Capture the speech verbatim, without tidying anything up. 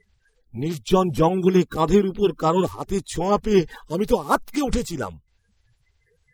নির্জন জঙ্গলে কাঁধের উপর কারোর হাতের ছোঁয়া পেয়ে আমি তো আঁতকে উঠেছিলাম।